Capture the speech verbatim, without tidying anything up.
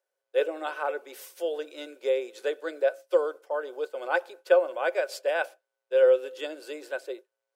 They don't know how to be fully engaged. They bring that third party with them. And I keep telling them, I got staff that are the Gen Zs, and I say,